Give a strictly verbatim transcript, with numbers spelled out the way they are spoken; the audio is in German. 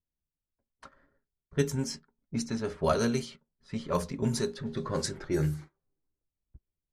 Drittens ist es erforderlich, sich auf die Umsetzung zu konzentrieren.